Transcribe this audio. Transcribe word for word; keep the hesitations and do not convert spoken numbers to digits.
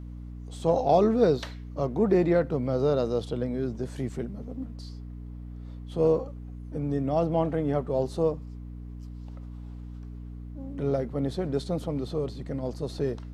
So, always a good area to measure, as I was telling you, is the free field measurements. So, in the noise monitoring, you have to also, like when you say distance from the source, you can also say